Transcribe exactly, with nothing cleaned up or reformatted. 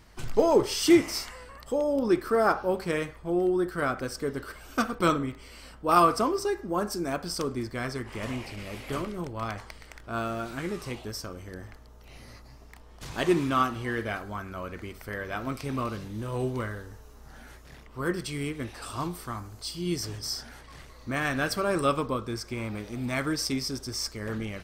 Oh, shit! Holy crap. Okay, holy crap. That scared the crap out of me. Wow, it's almost like once an episode these guys are getting to me. I don't know why. Uh, I'm going to take this out here. I did not hear that one, though, to be fair. That one came out of nowhere. Where did you even come from? Jesus. Man, that's what I love about this game. It, it never ceases to scare me.